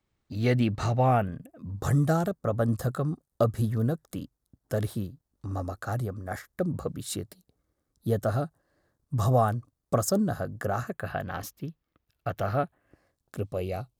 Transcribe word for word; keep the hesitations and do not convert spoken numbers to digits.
यदि भवान् भण्डारप्रबन्धकम् अभियुनक्ति तर्हि मम कार्यं नष्टं भविष्यति, यतः भवान् प्रसन्नः ग्राहकः नास्ति, अतः कृपया